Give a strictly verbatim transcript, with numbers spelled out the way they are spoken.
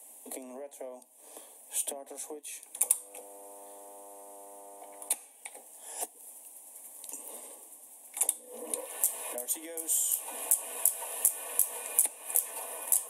Looking retro. Starter switch. There she goes.